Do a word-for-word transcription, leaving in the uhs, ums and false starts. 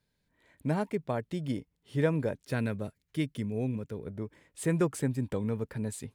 ꯅꯍꯥꯛꯀꯤ ꯄꯥꯔꯇꯤꯒꯤ ꯍꯤꯔꯝꯒ ꯆꯥꯟꯅꯕ ꯀꯦꯛꯀꯤ ꯃꯑꯣꯡ-ꯃꯇꯧ ꯑꯗꯨ ꯁꯦꯝꯗꯣꯛ-ꯁꯦꯝꯖꯤꯟ ꯇꯧꯅꯕ ꯈꯟꯅꯁꯤ꯫